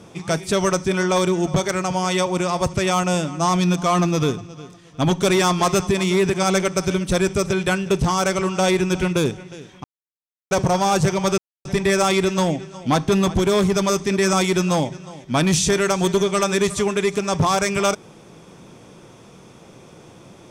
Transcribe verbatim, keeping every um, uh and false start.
ഈ കച്ചവടത്തിനുള്ള ഒരു ഉപകരണമായ ഒരു അവസ്ഥയാണ് നാം ഇന്ന് കാണുന്നത്. നമുക്കറിയാം, മതത്തിന് ഏത് കാലഘട്ടത്തിലും ചരിത്രത്തിൽ രണ്ട് ധാരകൾ ഉണ്ടായിരുന്നിട്ടുണ്ട്. പ്രവാചക മതത്തിൻ്റെതായിരുന്നു, മറ്റൊന്ന് പുരോഹിത മതത്തിൻ്റെതായിരുന്നു. മനുഷ്യരുടെ മുതുകുകളെ നിരിച്ചുകൊണ്ടിരിക്കുന്ന ഭാരങ്ങൾ